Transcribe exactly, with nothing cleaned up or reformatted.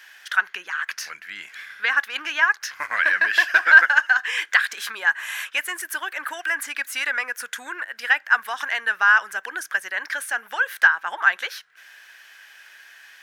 Strand gejagt. Und wie? Wer hat wen gejagt? Er mich. Dachte ich mir. Jetzt sind Sie zurück in Koblenz, hier gibt's jede Menge zu tun. Direkt am Wochenende war unser Bundespräsident Christian Wulff da. Warum eigentlich?